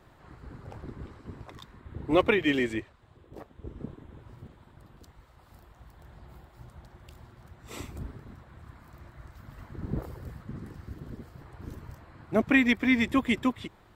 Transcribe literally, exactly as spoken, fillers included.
No, pridi, Lizzy. No, pridi, pridi, tukaj, tukaj.